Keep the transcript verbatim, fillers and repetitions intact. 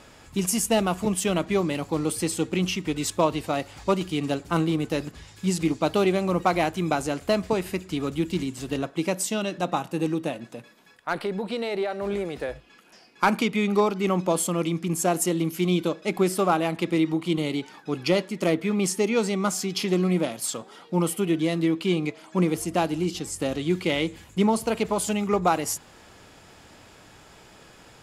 Il sistema funziona più o meno con lo stesso principio di Spotify o di Kindle Unlimited. Gli sviluppatori vengono pagati in base al tempo effettivo di utilizzo dell'applicazione da parte dell'utente. Anche i buchi neri hanno un limite. Anche i più ingordi non possono rimpinzarsi all'infinito, e questo vale anche per i buchi neri, oggetti tra i più misteriosi e massicci dell'universo. Uno studio di Andrew King, Università di Leicester, U K, dimostra che possono inglobare